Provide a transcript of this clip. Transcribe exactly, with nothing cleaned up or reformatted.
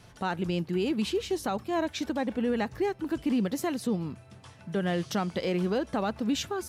පාර්ලිමේන්තුවේ විශේෂ සෞඛ්‍ය ආරක්ෂිත වැඩපිළිවෙලක් ක්‍රියාත්මක කිරීමට සැලසුම්. ඩොනල්ඩ් ට්‍රම්ප්ට එරෙහිව තවත් විශ්වාස